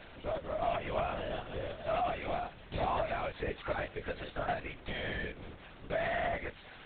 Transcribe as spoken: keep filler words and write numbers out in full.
Oh, you are, oh, you are. Oh, now it's, it's great because it's not only new bags.